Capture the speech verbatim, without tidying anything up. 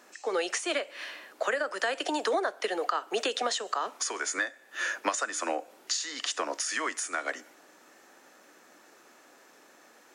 この育成例、これが具体的にどうなっているのか見ていきましょうか。そうですね。まさにその地域との強いつながり、